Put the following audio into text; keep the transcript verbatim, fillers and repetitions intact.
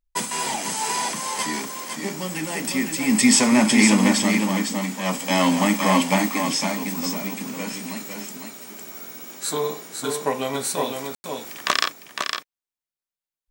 Good Monday night, T N T seven after eight on the Max ninety-five F L. Mike Ross back in the saddle for another week in the best. So, so this problem is solved.